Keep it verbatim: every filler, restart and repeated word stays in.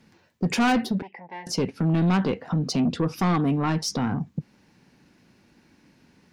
The tribes will be converted from nomadic hunting to a farming lifestyle.